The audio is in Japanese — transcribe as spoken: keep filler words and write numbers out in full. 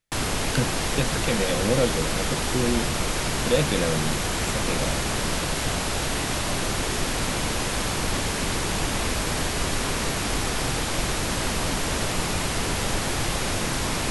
いや、鮭ね、おもろいけど、なんか普通に、プロ野球なのに、鮭が、